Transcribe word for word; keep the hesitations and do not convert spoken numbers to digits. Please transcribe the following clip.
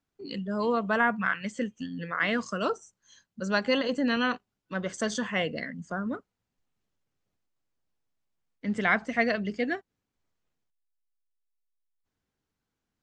اللي هو بلعب مع الناس اللي معايا وخلاص. بس بعد كده لقيت ان انا ما بيحصلش حاجة، يعني فاهمة. انت لعبتي حاجة قبل كده؟